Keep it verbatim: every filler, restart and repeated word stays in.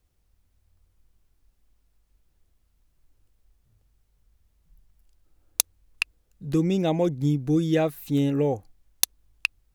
Domin amo gni boiya fiɛn lɔ.